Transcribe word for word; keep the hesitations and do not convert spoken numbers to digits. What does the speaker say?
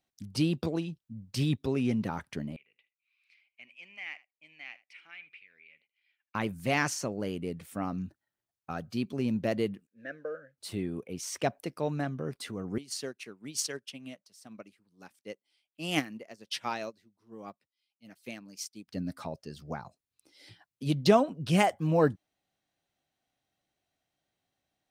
deeply, deeply indoctrinated. And in that, in that time period, I vacillated from a deeply embedded member to a skeptical member to a researcher researching it to somebody who left it, and as a child who grew up in a family steeped in the cult as well. You don't get more